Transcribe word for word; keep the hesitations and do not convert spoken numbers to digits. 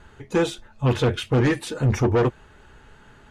Els expedits en suport